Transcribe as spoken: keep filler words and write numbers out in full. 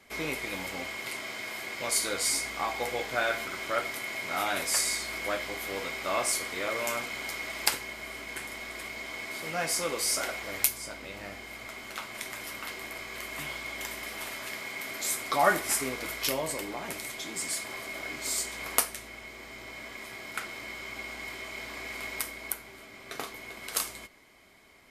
cleaning thingamahoo. What's this? Alcohol pad for the prep. Nice. Wipe off all the dust with the other one. It's a nice little set they sent me here. Just guard it to stay with the jaws of life. Jesus Christ.